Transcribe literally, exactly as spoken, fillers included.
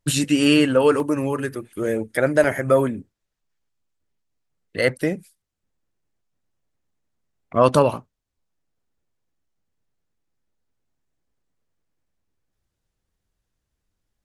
جي تي ايه اللي هو الاوبن وورلد والكلام ده انا بحبه قوي. لعبت ايه؟ اه طبعا.